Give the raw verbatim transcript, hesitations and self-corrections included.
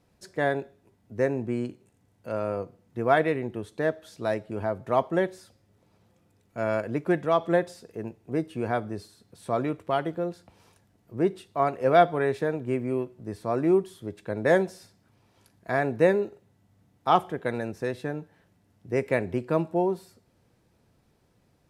can then be uh, divided into steps, like you have droplets, uh, liquid droplets in which you have this solute particles, which on evaporation give you the solutes which condense, and then after condensation they can decompose